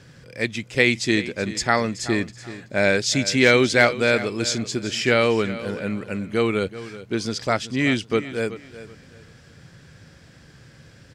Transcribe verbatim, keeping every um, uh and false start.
educated and talented uh, C T Os out there that listen to the show and, and, and go to Business Class News, but uh,